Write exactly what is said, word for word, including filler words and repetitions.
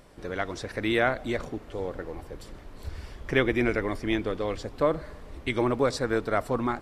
de la consejería y es justo reconocerse. Creo que tiene el reconocimiento de todo el sector y, como no puede ser de otra forma,